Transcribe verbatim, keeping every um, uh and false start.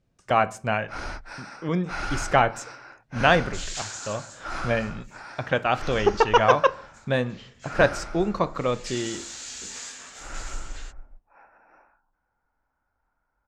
Scott's not... اون Scott Nybruk αυτό, men akkurat αυτό έτσι γάω, men akkurat un cockroach